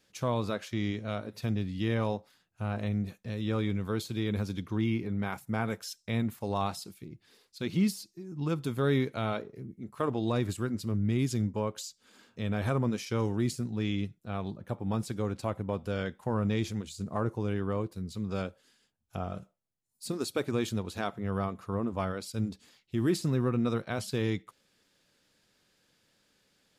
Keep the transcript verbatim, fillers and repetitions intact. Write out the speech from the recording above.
Charles actually uh, attended Yale uh, and uh, Yale University and has a degree in mathematics and philosophy. So he's lived a very uh, incredible life. He's written some amazing books. And I had him on the show recently, uh, a couple months ago, to talk about the coronation, which is an article that he wrote, and some of the uh, some of the speculation that was happening around coronavirus. And he recently wrote another essay